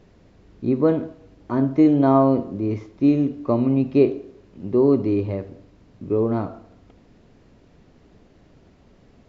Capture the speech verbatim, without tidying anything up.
even until now they still communicate though they have grown up